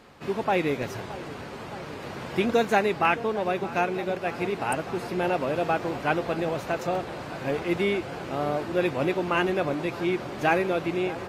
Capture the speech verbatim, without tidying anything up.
दुःख पाइरहेका छन्। टिङ्कर जाने बाटो नभएको कारणले गर्दाखेरि भारतको सिमाना भएर बाटो जानुपर्ने अवस्था छ। यदि उनीहरूले भनेको मानेन भनेदेखि जानै नदिने